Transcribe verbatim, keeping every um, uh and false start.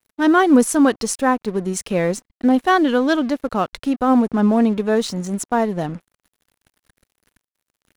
My mind was somewhat distracted with these cares, and I found it a little difficult to keep on with my morning devotions in spite of them.